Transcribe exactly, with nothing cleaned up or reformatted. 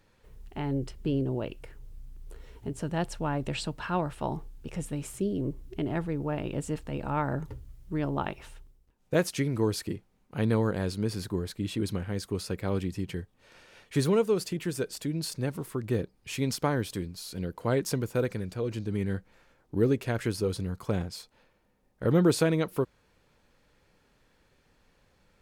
and being awake. And so that's why they're so powerful, because they seem in every way as if they are real life. That's Jean Gorski. I know her as Missus Gorski. She was my high school psychology teacher. She's one of those teachers that students never forget. She inspires students, and her quiet, sympathetic, and intelligent demeanor really captures those in her class. I remember signing up for